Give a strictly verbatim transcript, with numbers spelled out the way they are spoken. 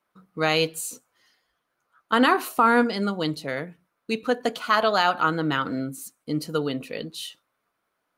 writes, on our farm in the winter, we put the cattle out on the mountains into the wintridge.